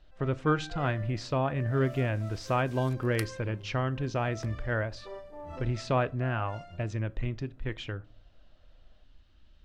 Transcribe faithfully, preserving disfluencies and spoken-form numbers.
For the first time he saw in her again the sidelong grace that had charmed his eyes in Paris, but he saw it now as in a painted picture.